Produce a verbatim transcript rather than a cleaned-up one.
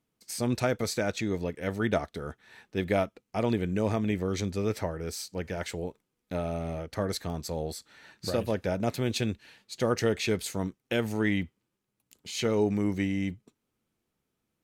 some type of statue of like every Doctor. They've got, I don't even know how many versions of the TARDIS, like actual uh, TARDIS consoles, stuff right. like that. Not to mention Star Trek ships from every show, movie,